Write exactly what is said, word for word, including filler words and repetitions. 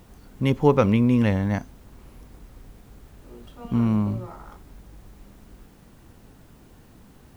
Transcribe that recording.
นี่พูดแบบนิ่งๆเลยนะเนี่ยอืม